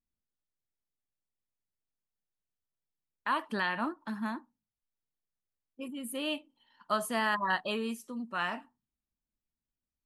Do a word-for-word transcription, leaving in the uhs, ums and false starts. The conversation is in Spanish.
Ah, claro, ajá. Sí, sí, sí. O sea, he visto un par.